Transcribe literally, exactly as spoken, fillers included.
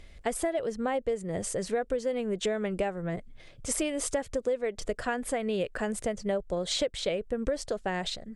I said it was my business, as representing the German government, to see the stuff delivered to the consignee at Constantinople shipshape and Bristol fashion.